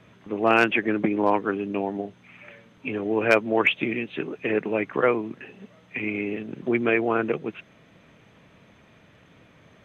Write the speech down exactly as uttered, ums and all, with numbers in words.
The lines are going to be longer than normal. You know, we'll have more students at, at Lake Road, and we may wind up with